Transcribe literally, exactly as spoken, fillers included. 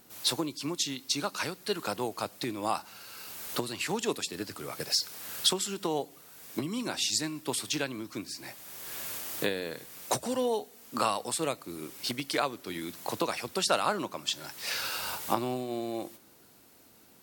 そこに気持ち血が通ってるかどうかっていうのは当然表情として出てくるわけです。そうすると耳が自然とそちらに向くんですね。えー、心がおそらく響き合うということがひょっとしたらあるのかもしれない。あのー、